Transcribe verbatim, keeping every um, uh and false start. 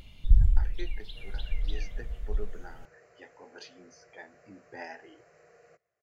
Architektura je zde podobná jako v Římském impériu.